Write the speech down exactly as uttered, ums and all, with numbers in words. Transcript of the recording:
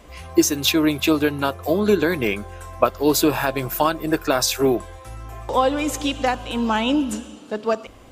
is ensuring children not only learning but also having fun in the classroom. Always keep that in mind, that what